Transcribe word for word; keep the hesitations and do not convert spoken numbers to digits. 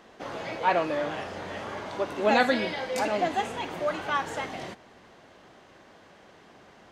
I don't know. What, whenever you, I don't know. Because that's like forty-five seconds.